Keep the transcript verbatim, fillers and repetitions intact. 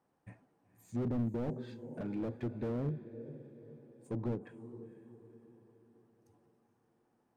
wooden box and left it there for good.